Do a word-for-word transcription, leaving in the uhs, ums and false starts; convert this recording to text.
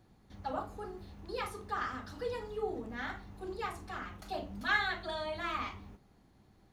แต่ว่าคุณมิยาสุกะเขาก็ยังอยู่นะคุณมิยาสุกะเก่งมากเลยแหละ